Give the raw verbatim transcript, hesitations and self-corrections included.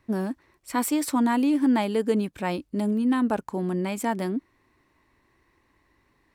ङो सासे सनालि होननाय लोगोनिफ्राय नोंनि नाम्बारखौ मोननाय जादों।